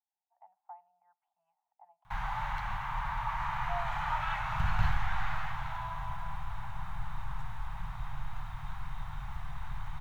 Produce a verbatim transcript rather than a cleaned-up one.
and finding your peace in a